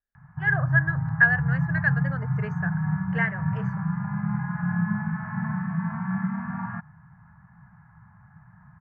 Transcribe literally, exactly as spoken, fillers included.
Claro, o sea, no, a ver, no es una cantante con destreza. Claro, eso.